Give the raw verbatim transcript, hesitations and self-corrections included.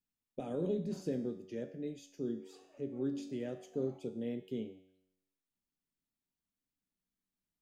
By early December, the Japanese troops had reached the outskirts of Nanking.